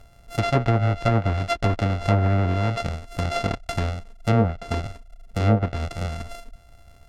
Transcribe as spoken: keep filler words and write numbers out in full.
He said that her father had spoken of hiring a lodger for a short time in Whitefield, and he would